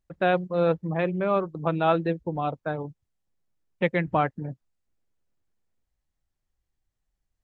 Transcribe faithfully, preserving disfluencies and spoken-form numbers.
है अ, महल में और भंडाल देव को मारता है वो सेकंड पार्ट में।